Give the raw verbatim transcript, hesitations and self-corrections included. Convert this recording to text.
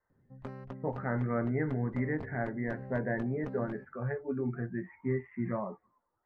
سخنرانی مدیر تربیت بدنی دانشگاه علوم پزشکی شیراز